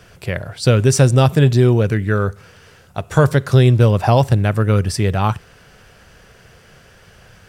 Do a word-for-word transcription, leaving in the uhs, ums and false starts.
care. So this has nothing to do whether you're a perfect clean bill of health and never go to see a doctor.